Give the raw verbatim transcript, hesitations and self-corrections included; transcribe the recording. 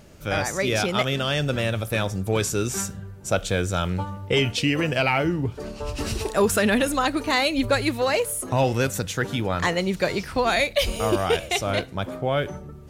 First, right, yeah, I mean, I am the man of a thousand voices, such as um, Ed Sheeran, hello. Also known as Michael Caine. You've got your voice. Oh, that's a tricky one. And then you've got your quote. All right, so my quote